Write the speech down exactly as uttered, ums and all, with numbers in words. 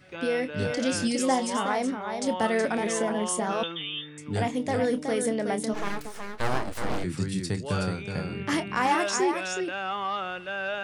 Yeah. To just use that time to better understand themselves. Yeah. And I think that really plays into mental health. Did you take the... I, I actually... I actually